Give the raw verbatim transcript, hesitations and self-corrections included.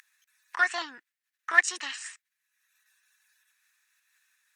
午前ごじです。